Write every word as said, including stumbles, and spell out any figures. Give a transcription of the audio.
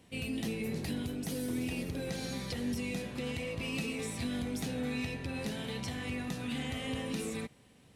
Here comes the reaper, done to your babies. Comes the reaper, gonna tie your hands.